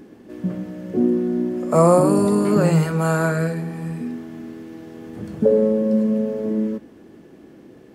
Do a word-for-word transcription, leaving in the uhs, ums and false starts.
Oh, am I